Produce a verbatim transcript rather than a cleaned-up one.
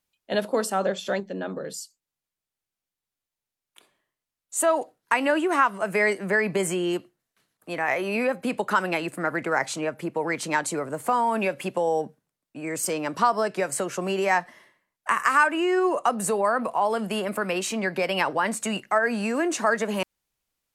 and of course, how their strength in numbers. So I know you have a very, very busy, you know, you have people coming at you from every direction. You have people reaching out to you over the phone. You have people you're seeing in public. You have social media. How do you absorb all of the information you're getting at once? Do you, are you in charge of handling